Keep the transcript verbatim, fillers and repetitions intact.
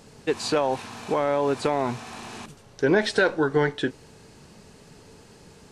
itself while it's on. The next step we're going to